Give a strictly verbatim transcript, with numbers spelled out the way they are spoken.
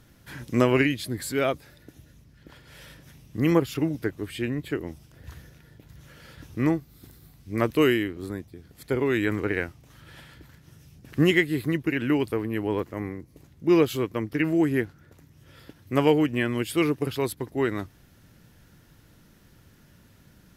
новорічних свят. Ні маршруток, вообще ничего. Ну, на то и, знаете, второе января. Никаких ни прилетов не было, там было что-то там, тревоги. Новогодняя ночь тоже прошла спокойно.